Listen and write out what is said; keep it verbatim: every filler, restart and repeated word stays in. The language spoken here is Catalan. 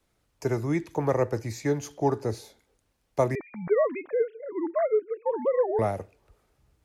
Traduït com a repeticions curtes palindròmiques i agrupades de forma regular.